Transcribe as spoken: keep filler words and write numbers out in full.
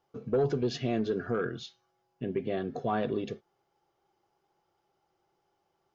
took both of his hands in hers and began quietly to